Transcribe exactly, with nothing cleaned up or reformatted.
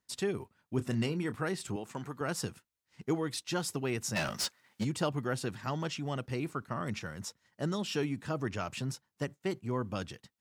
too, with the Name Your Price tool from Progressive. It works just the way it sounds. You tell Progressive how much you want to pay for car insurance, and they'll show you coverage options that fit your budget.